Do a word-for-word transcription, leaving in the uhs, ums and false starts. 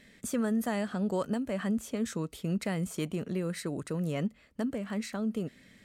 新闻在韩国，南北韩签署停战协定六十五周年，南北韩商定